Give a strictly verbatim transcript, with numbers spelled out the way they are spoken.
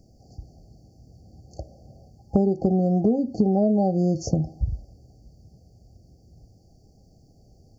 Порекомендуй кино на вечер.